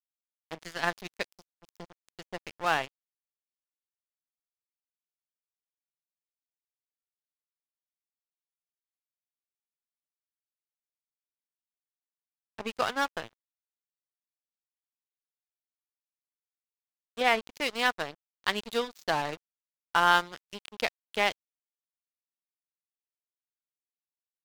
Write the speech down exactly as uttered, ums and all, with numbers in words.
And does it have to be cooked in a specific way? Have you got an oven? Yeah, you can do it in the oven, and you could also, um, you can get get